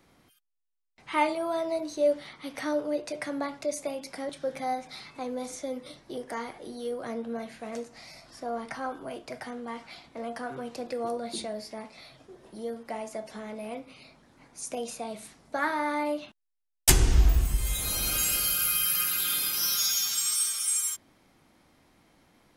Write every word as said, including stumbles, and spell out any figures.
Hi Luan and Hugh, I can't wait to come back to Stagecoach because I'm missing you guys, you and my friends. So I can't wait to come back, and I can't wait to do all the shows that you guys are planning. Stay safe. Bye.